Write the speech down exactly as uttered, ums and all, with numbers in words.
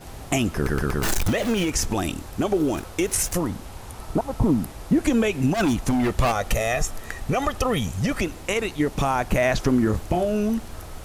Anchor. Let me explain. Number one, it's free. Number two, you can make money from your podcast. Number three, you can edit your podcast from your phone